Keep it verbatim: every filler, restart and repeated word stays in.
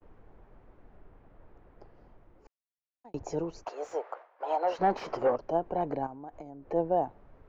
Русский язык. Мне нужна четвертая программа эн тэ вэ.